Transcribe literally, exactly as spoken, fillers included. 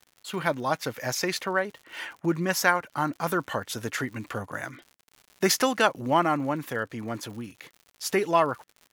who had lots of essays to write would miss out on other parts of the treatment program. They still got one-on-one therapy once a week. State law required